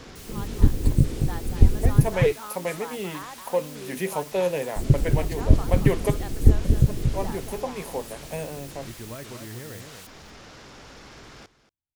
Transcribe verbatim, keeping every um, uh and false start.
ไม่ทำไมทำไมไม่มีคนอยู่ที่เคาน์เตอร์เลยนะมันเป็นวันหยุดวันหยุดก็วันหยุดก็ต้องมีคนนะเออเออครับ